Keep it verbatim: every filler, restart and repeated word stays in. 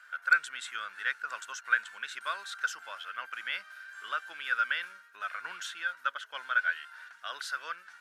Transmissió en directe dels dos plens municipals que suposen el primer, l'acomiadament, la renúncia de Pasqual Maragall. El segon,